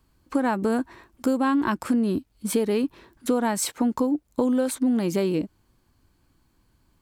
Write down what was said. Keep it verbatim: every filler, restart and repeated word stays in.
फोराबो गोबां आखुनि, जेरै जरा सिफुंखौ औलस बुंनाय जायो।